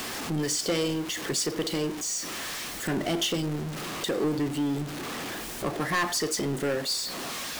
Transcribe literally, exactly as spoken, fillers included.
on the stage precipitates from etching to eau de vie, or perhaps it's in verse.